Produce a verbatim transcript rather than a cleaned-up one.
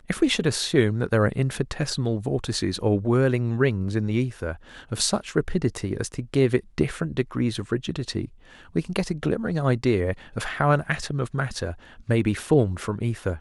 If we should assume that there are infinitesimal vortices or whirling rings in the ether of such rapidity as to give it different degrees of rigidity, we can get a glimmering idea of how an atom of matter may be formed from ether.